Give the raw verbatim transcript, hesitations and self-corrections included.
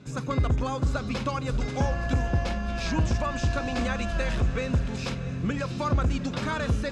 Quando aplaudes a vitória do outro, juntos vamos caminhar e ter rebentos. Melhor forma de educar é ser